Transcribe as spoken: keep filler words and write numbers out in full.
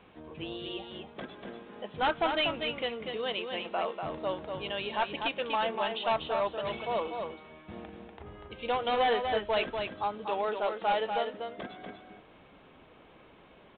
the... It's not something you can do anything about, so, you know, you have to keep in mind when shops are open and closed. If you don't know that, it says, like, on the doors outside of them.